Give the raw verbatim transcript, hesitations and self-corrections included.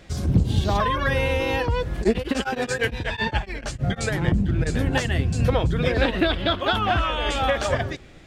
Shawty red. Hey, shawty red. Do the nay nay. Do the nay nay. Do the nay nay. Come on, do the nay nay.